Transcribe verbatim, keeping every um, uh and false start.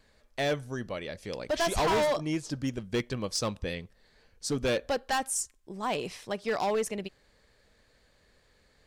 Everybody, I feel like. But she always how, needs to be the victim of something so that... But that's life. Like, you're always going to be...